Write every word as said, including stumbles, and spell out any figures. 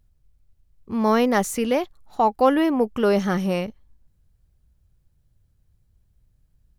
মই নাচিলে সকলোৱে মোক লৈ হাঁহে।